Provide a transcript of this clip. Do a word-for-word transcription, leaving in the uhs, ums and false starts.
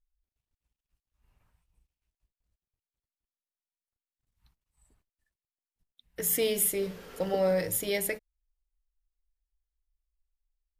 Sí, sí, como sí, ese